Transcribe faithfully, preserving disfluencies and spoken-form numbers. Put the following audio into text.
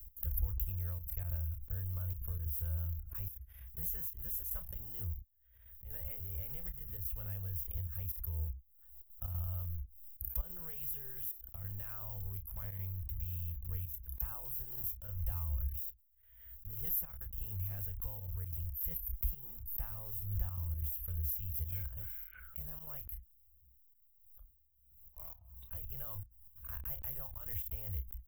the fourteen-year-old's got to earn money for his uh, high school. This is this is something new, and I, I never did this when I was in high school. Um, fundraisers are now requiring to be raised thousands of dollars. His soccer team has a goal of raising fifteen thousand dollars for the season, and, I, and I'm like, I you know, I, I don't understand it.